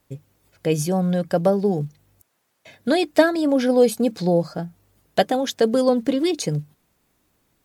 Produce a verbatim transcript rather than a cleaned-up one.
в казенную кабалу. Но и там ему жилось неплохо, потому что был он привычен